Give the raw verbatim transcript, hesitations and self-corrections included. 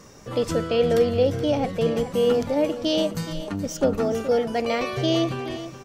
छोटे छोटे लोई लेके हथेली पे धर के इसको गोल गोल बना के